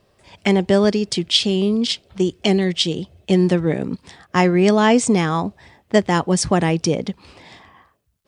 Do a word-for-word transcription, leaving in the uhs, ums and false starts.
an ability to change the energy in the room. I realize now that that was what I did.